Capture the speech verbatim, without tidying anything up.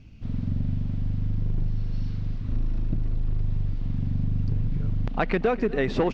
I conducted a social